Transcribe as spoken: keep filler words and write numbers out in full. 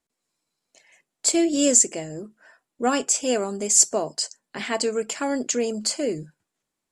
Two years ago, right here on this spot, I had a recurrent dream too.